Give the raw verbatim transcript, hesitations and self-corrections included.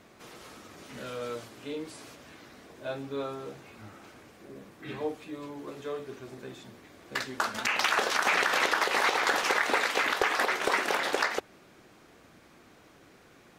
uh, games, and uh, we hope you enjoyed the presentation. Thank you.